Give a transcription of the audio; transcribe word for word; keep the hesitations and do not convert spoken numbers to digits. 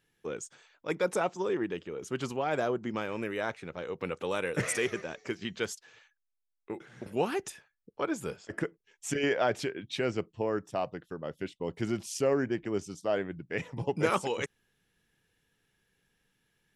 Like, that's absolutely ridiculous, which is why that would be my only reaction if I opened up the letter that stated that, because you just, what? What is this? See, I ch- chose a poor topic for my fishbowl because it's so ridiculous. It's not even debatable. No.